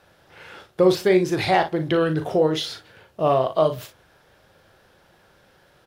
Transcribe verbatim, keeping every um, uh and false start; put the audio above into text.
those things that happened during the course uh, of